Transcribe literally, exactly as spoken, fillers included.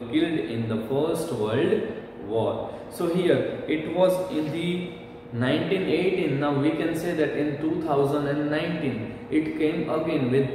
killed in the First World War. So here it was in the nineteen eighteen. Now we can say that in two thousand nineteen it came again with